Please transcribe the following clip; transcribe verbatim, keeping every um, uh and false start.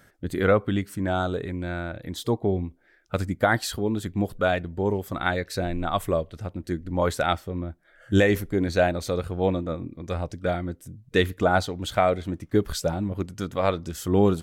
met de Europa League finale in, uh, in Stockholm had ik die kaartjes gewonnen. Dus ik mocht bij de borrel van Ajax zijn na afloop. Dat had natuurlijk de mooiste avond van mijn leven kunnen zijn als ze hadden gewonnen. Dan, want dan had ik daar met Davy Klaassen op mijn schouders met die cup gestaan. Maar goed, we hadden het dus verloren. Dus